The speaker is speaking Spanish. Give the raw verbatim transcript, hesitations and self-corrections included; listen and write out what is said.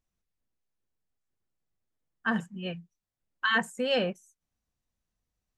Así es, así es.